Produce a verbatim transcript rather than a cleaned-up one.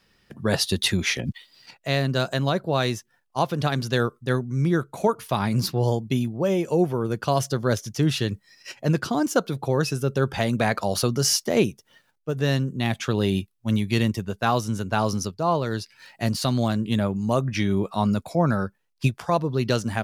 restitution. And uh, and likewise, oftentimes their their mere court fines will be way over the cost of restitution. And the concept, of course, is that they're paying back also the state. But then naturally, when you get into the thousands and thousands of dollars and someone, you know, mugged you on the corner, he probably doesn't have